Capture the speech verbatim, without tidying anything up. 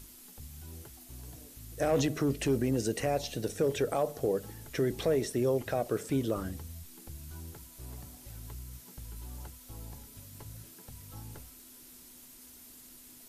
Algae-proof tubing is attached to the filter out port to replace the old copper feed line.